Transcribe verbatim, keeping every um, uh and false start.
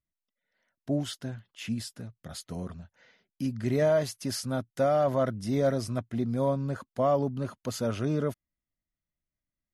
Пусто, чисто, просторно. И грязь, теснота в орде разноплеменных палубных пассажиров